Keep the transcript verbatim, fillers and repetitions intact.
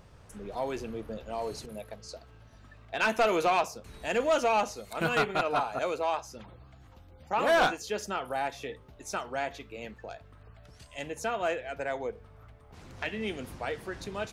We're always in movement and always doing that kind of stuff. And I thought it was awesome. And it was awesome. I'm not even going to lie. That was awesome. Problem yeah. is, it's just not Ratchet. It's not Ratchet gameplay. And it's not like that I would... I didn't even fight for it too much.